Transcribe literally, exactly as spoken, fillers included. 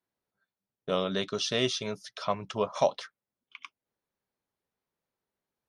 The negotiations come to a halt.